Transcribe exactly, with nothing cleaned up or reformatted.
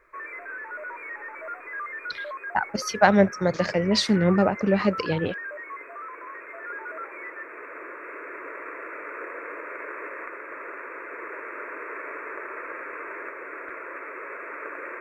لا بصي بقى، ما انت ما تدخليناش في ان هم بقى كل واحد يعني.